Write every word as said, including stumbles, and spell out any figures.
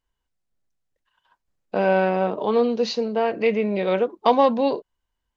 Ee, Onun dışında ne dinliyorum? Ama bu